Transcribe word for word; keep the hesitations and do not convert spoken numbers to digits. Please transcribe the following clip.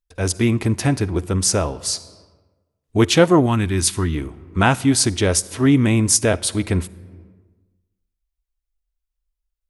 as being contented with themselves. Whichever one it is for you, Matthew suggests three main steps we can